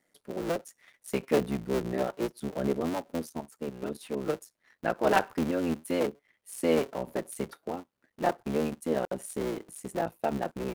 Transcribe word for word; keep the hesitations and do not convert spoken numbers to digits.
pour l'autre, c'est que du bonheur et tout. On est vraiment concentré l'un sur l'autre. D'accord? La priorité, c'est en fait, c'est toi. La priorité, c'est, c'est la femme. La priorité,